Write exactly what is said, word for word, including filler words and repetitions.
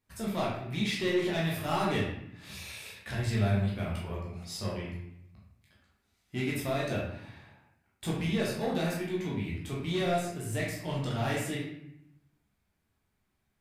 Zur Frage, wie stelle ich eine Frage? Kann ich sie leider nicht beantworten, sorry. Hier geht's weiter. Tobias, oh, da heißt wie du, Tobi. Tobias sechsunddreißig.